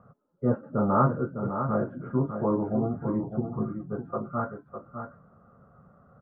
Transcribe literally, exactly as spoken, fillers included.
Erst danach ist es Zeit, Schlussfolgerungen für die Zukunft des Vertrages zu ziehen.